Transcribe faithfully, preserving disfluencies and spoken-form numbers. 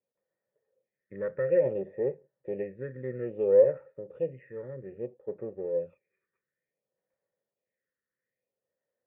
Il apparaît en effet que les euglénozoaires sont très différents des autres protozoaires.